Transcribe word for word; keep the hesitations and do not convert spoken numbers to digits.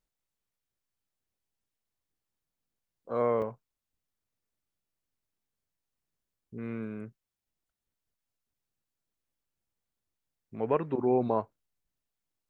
اه. امم. ما برضه روما.